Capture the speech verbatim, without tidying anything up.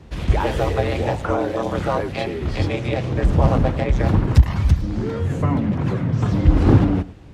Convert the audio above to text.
Disobeying this rule will result in immediate disqualification. Found.